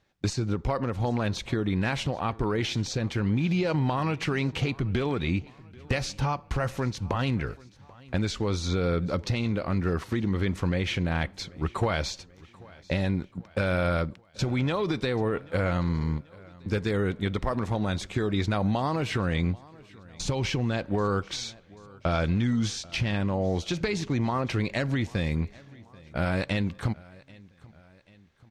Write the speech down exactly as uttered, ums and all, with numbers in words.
This is the Department of Homeland Security National Operations Center Media Monitoring Capability Desktop Preference Binder. And this was uh, obtained under Freedom of Information Act request. And uh, so we know that they were um, that their you know, Department of Homeland Security is now monitoring social networks, uh, news channels, just basically monitoring everything uh, and com-